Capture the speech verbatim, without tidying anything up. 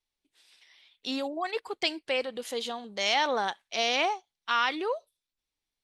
E o único tempero do feijão dela é alho